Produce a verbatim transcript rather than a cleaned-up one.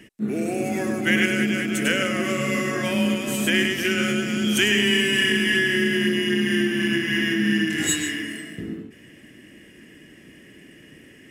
Forbidden terror on Station Z.